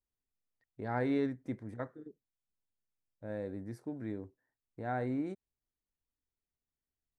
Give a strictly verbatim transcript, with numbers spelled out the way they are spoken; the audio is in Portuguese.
E aí ele, tipo, já. co- É, ele descobriu. E aí